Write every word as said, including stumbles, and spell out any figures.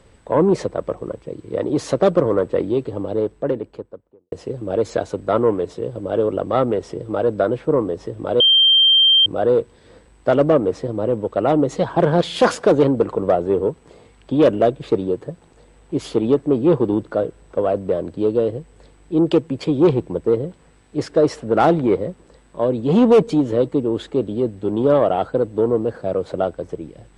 कौमी सतह पर होना चाहिए, यानी इस सतह पर होना चाहिए कि हमारे पढ़े लिखे तबके में से, हमारे सियासतदानों में से, हमारे उलमा में से, हमारे दानश्वरों में से, हमारे हमारे तलबा में से, हमारे वकला में से हर हर शख्स का जहन बिल्कुल वाज़ेह हो कि ये अल्लाह की शरीयत है, इस शरीयत में ये हुदूद का कवायद बयान किए गए हैं, इनके पीछे ये हिकमतें हैं, इसका इस्तदलाल ये है, और यही वो चीज़ है कि जो उसके लिए दुनिया और आखिरत दोनों में खैर व सलाह का जरिया है।